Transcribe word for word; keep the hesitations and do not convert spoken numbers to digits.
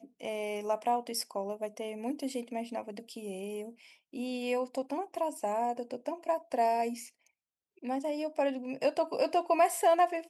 eh, lá pra autoescola vai ter muita gente mais nova do que eu, e eu tô tão atrasada, eu tô tão pra trás, mas aí eu paro de eu tô eu tô começando a ver